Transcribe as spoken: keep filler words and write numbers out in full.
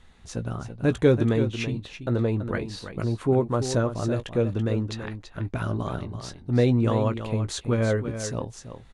said I. Let go the main sheet and the main brace. Running forward myself, I let go the main tack and bow lines. The main yard came square of itself.